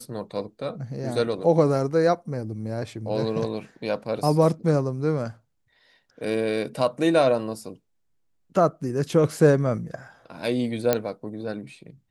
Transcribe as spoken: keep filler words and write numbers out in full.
ortalıkta. Güzel Yani olur. o kadar da yapmayalım ya şimdi. Olur olur yaparız. Abartmayalım değil mi? Ee, tatlıyla aran nasıl? Tatlıyı da çok sevmem ya. Ay güzel bak bu güzel bir şey.